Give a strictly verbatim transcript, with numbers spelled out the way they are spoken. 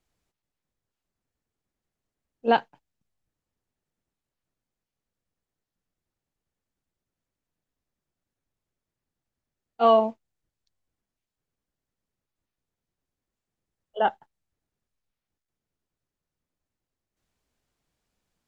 لا. اه. لا.